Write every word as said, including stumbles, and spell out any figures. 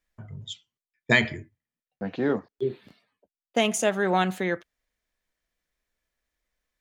happens. Thank you. Thank you. Thanks, everyone, for your